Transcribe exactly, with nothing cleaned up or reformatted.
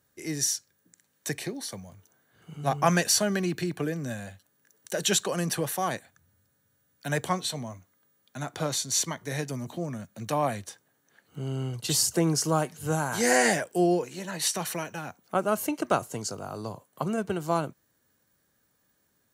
is to kill someone. Mm. Like, I met so many people in there that had just gotten into a fight and they punched someone and that person smacked their head on the corner and died. Mm, just things like that. Yeah, or, you know, stuff like that. I, I think about things like that a lot. I've never been a violent